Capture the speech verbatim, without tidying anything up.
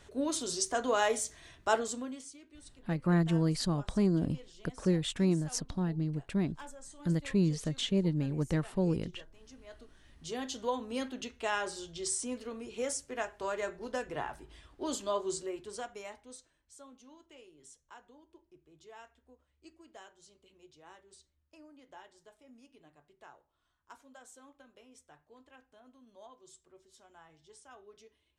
I gradually saw plainly the clear stream that supplied me with drink and the trees that shaded me with their foliage. Diante do aumento de casos de síndrome respiratória aguda grave, os novos leitos abertos são de U T Is adulto e pediátrico e cuidados intermediários em unidades da FEMIG na capital. A Fundação também está contratando novos profissionais de saúde